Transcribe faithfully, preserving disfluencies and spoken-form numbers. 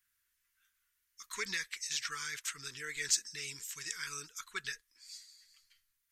Aquidneck is derived from the Narragansett name for the island Aquidnet.